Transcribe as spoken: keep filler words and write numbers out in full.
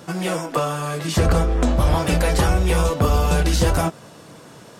I'm your body shaker. Mama make a jam your body shaker.